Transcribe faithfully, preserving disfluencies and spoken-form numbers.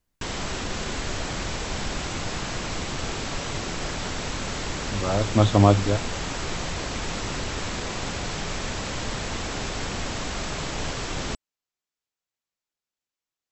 बस मैं समझ गया।